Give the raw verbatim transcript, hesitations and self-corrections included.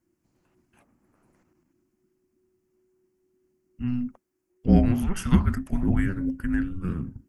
مم. هو ما أظنش درجة الكون قوي، يعني ممكن